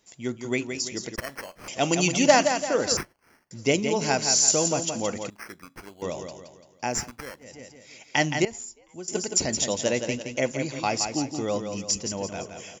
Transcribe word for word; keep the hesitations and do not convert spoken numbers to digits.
your greatness, your potential. And when you do that first, then you will have so much more to contribute to the world, as he did. And this was the potential that I think every high school girl needs to know about.